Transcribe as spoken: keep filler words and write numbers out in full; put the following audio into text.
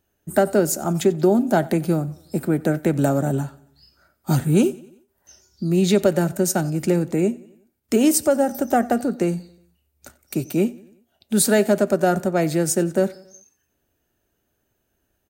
तातच आमचे दोन ताटे घेऊन एक वेटर टेबलावर आला. अरे, मी जे पदार्थ सांगितले होते तेच पदार्थ ताटात होते. के के दुसरा एखादा पदार्थ पाहिजे असेल तर?